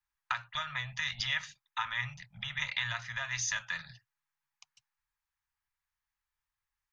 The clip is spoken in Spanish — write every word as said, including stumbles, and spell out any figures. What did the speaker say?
Actualmente Jeff Ament vive en la ciudad de Seattle.